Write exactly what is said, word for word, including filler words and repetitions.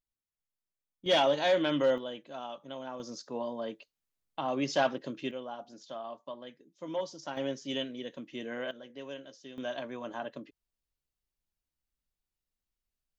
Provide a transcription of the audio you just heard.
Yeah, like I remember like uh you know when I was in school like uh we used to have the computer labs and stuff, but like for most assignments you didn't need a computer and like they wouldn't assume that everyone had a computer.